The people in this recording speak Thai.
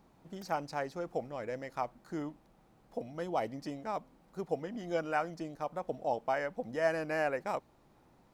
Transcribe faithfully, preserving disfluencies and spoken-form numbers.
พี่ชาญชัยช่วยผมหน่อยได้ไหมครับคือผมไม่ไหวจริงๆครับคือผมไม่มีเงินแล้วจริงๆครับถ้าผมออกไปผมแย่แน่ๆเลยครับ